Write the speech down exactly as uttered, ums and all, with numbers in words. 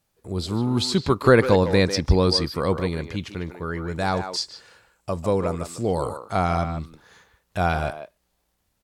was super critical of Nancy Pelosi for opening an impeachment inquiry without a vote on the floor. Um, uh,